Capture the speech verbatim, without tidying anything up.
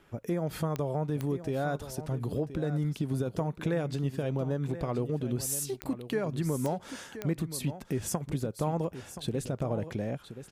Et enfin, dans Rendez-vous au théâtre, c'est un gros planning qui vous attend. Claire, Jennifer et moi-même vous parlerons de nos six coups de cœur du moment. Mais tout de suite, et sans plus attendre, je laisse la parole à Claire.